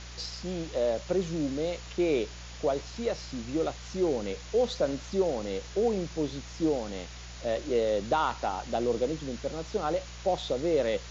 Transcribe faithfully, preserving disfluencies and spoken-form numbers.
si eh, presume che qualsiasi violazione o sanzione o imposizione eh, eh, data dall'organismo internazionale possa avere